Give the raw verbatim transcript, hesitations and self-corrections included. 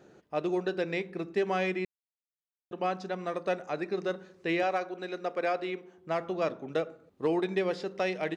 അതുകൊണ്ട് തന്നെ കൃത്യമായ രീതിയിൽ നിർമ്മാർജ്ജനം നടത്താൻ അധികൃതർ തയ്യാറാകുന്നില്ലെന്ന പരാതിയും നാട്ടുകാർക്കുണ്ട്. റോഡിന്റെ വശത്തായി അടി